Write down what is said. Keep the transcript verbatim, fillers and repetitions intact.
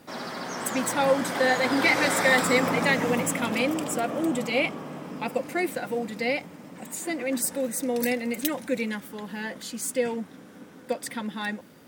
To be told that they can get her skirt in, but they don't know when it's coming. So I've ordered it. I've got proof that I've ordered it. I sent her into school this morning and it's not good enough for her. She's still got to come home.